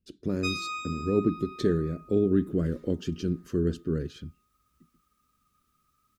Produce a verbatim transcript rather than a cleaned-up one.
Plants and aerobic bacteria all require oxygen for respiration.